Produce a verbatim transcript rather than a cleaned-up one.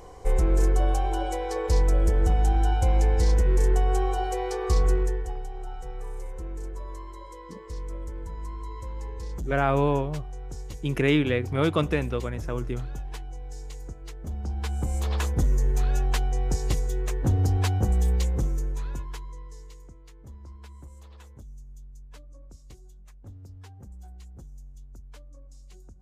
Bravo. Increíble. Me voy contento con esa última.